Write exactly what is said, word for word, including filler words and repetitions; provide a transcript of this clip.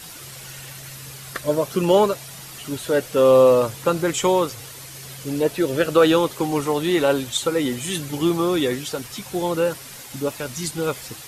Au revoir tout le monde. Je vous souhaite euh, plein de belles choses. Une nature verdoyante comme aujourd'hui. Là, le soleil est juste brumeux. Il y a juste un petit courant d'air. Il doit faire dix-neuf.